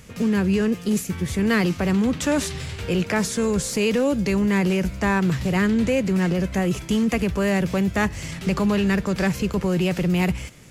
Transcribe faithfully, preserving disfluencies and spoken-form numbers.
un avión institucional. Para muchos, el caso cero de una alerta más grande, de una alerta distinta que puede dar cuenta de cómo el narcotráfico podría permear